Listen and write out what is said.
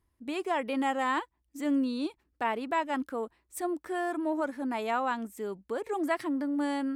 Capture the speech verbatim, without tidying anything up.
बे गार्डेनारआ जोंनि बारि बागानखौ सोमखोर महर होनायाव आं जोबोद रंजाखांदोंमोन।